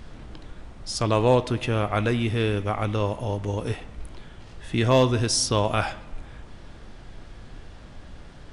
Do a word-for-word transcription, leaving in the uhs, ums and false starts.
صلواتك عليه وعلى آبائه في هذه الساعة